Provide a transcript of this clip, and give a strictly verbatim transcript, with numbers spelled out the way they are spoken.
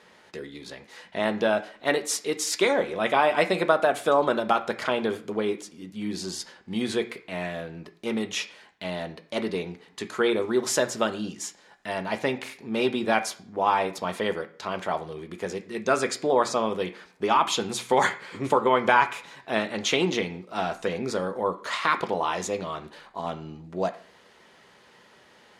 they're using. And uh, and it's it's scary. Like, I, I think about that film and about the kind of, the way it's, it uses music and image and editing to create a real sense of unease. And I think maybe that's why it's my favorite time travel movie, because it, it does explore some of the, the options for for going back and, and changing uh, things, or, or capitalizing on on what